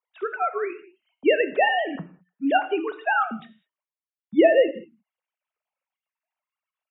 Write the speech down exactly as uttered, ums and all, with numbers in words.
Recovery! Yet again! Nothing was found! Yet again!